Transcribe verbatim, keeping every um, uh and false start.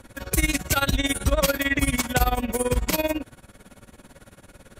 काली गोरड़ी लांबो गुम